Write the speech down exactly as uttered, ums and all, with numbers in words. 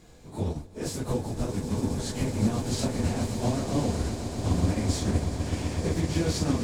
Cool. It's the Coco Pelly Blues kicking off the second half of our hour on Mainstream. If you're just now